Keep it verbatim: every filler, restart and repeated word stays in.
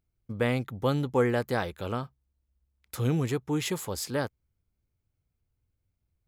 Bank बंद पडल्या तें आयकलां? थंय म्हजे पयशे फसल्यात.